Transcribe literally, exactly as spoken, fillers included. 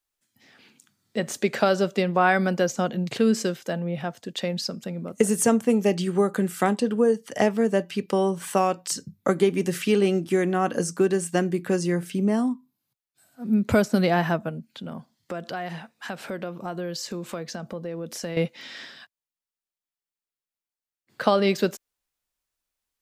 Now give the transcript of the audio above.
it's because of the environment that's not inclusive, then we have to change something about that. Is it something that you were confronted with ever, that people thought or gave you the feeling you're not as good as them because you're female? Um, personally, I haven't, no. But I have heard of others who, for example, they would say, colleagues would